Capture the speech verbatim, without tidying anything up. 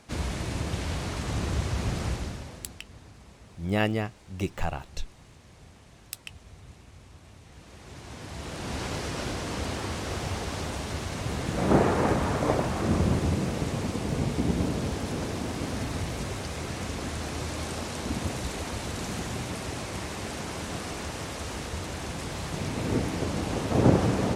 nyanya gi karat.